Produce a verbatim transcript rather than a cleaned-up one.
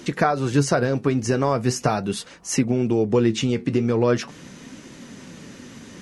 de casos de sarampo em dezenove estados, segundo o boletim epidemiológico